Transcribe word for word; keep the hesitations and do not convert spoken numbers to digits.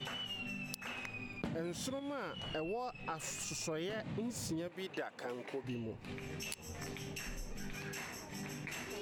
Ensoroma ewo asosoye nsia bi da kanko bi mu.